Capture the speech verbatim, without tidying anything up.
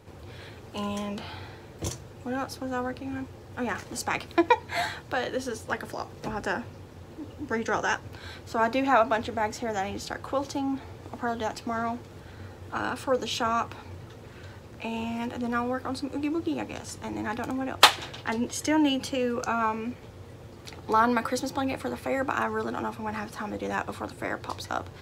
And what else was I working on? Oh yeah, this bag. But this is like a flop. I'll have to redraw that. So I do have a bunch of bags here that I need to start quilting. I'll probably do that tomorrow uh, for the shop. And then I'll work on some Oogie Boogie, I guess. And then I don't know what else. I still need to um, line my Christmas blanket for the fair, but I really don't know if I'm going to have time to do that before the fair pops up.